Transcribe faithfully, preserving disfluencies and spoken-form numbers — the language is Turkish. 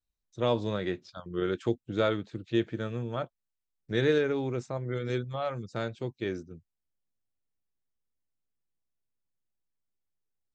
Trabzon'a geçeceğim böyle. Çok güzel bir Türkiye planım var. Nerelere uğrasam bir önerin var mı? Sen çok gezdin.